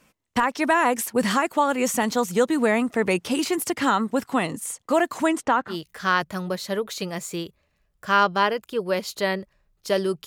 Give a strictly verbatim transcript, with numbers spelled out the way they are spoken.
Pack your bags with high-quality essentials you'll be wearing for vacations to come with Quince. Go to quince dot com. Kha thangba saruk sing asi Kha Bharat ki Western Chalukya